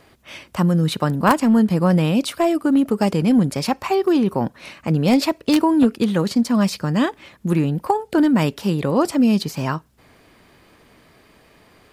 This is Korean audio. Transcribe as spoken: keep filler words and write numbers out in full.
단문 오십 원과 장문 백 원에 추가 요금이 부과되는 문자 샵 팔구일공 아니면 샵 일공육일로 신청하시거나 무료인 콩 또는 마이케이로 참여해 주세요.